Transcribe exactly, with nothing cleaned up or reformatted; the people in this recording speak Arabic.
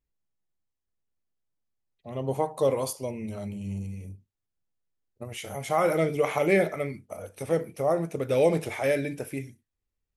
انا بفكر اصلا يعني، انا مش مش عارف، انا دلوقتي حاليا انا، انت فاهم، انت عارف انت بدوامه الحياه اللي انت فيها.